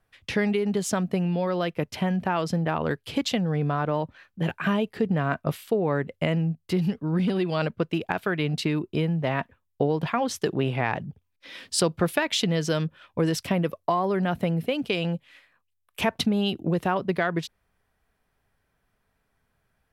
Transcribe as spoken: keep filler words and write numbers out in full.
turned into something more like a ten thousand dollars kitchen remodel that I could not afford and didn't really want to put the effort into in that old house that we had. So perfectionism, or this kind of all or nothing thinking, kept me without the garbage